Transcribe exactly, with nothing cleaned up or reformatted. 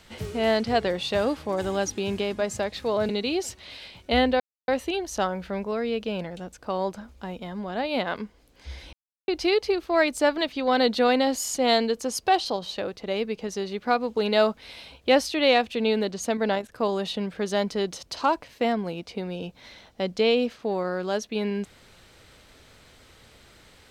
and Heather show for the lesbian, gay, bisexual communities, and our, our theme song from Gloria Gaynor that's called I Am What I Am. two two two four eight seven if you want to join us, and it's a special show today because, as you probably know, yesterday afternoon the December ninth Coalition presented Talk Family to Me, a day for lesbians